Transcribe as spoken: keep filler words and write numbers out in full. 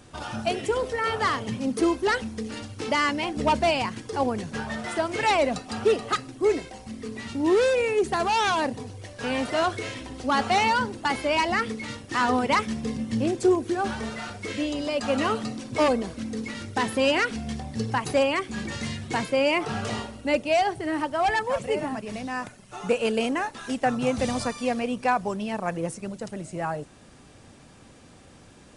Enchufla, dame. Enchufla, dame. Guapea. Uno. Sombrero. Uno. Uy, sabor. Eso. Guapeo, paséala. Ahora, enchuflo. Dile que no. Uno. Pasea, pasea, pasea. Me quedo, se nos acabó la música. María Elena de Elena, y también tenemos aquí a América Bonilla Ramírez, así que muchas felicidades.